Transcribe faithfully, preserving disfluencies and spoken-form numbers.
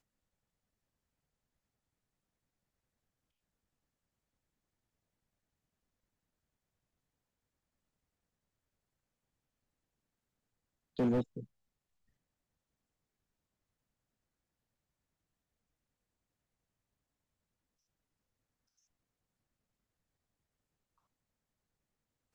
betul betul.